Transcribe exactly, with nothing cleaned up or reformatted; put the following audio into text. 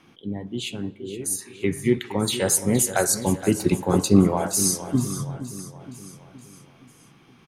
In addition to this, he viewed consciousness as completely continuous.